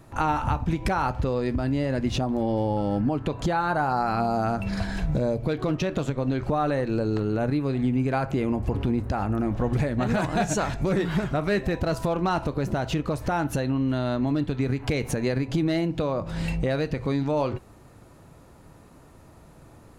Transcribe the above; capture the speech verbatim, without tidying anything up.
ha applicato in maniera diciamo molto chiara eh, quel concetto secondo il quale l- l'arrivo degli immigrati è un'opportunità, non è un problema. Eh no, esatto. Voi avete trasformato questa circostanza in un uh, momento di ricchezza, di arricchimento, e avete coinvolto